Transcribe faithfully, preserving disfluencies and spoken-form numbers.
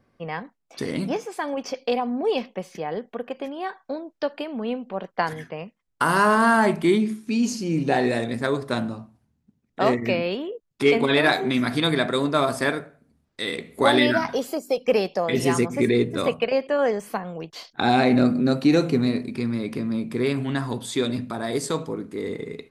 Argentina. Sí. Y ese sándwich era muy especial porque tenía un toque muy importante. ¡Ay, qué difícil! Dale, dale, me está gustando. Ok, Eh, ¿qué, cuál era? Me entonces, imagino que la pregunta va a ser, eh, ¿cuál ¿cuál era era ese secreto, ese digamos? Ese secreto? secreto del sándwich. Ay, no, no quiero que me, que me, que me crees unas opciones para eso porque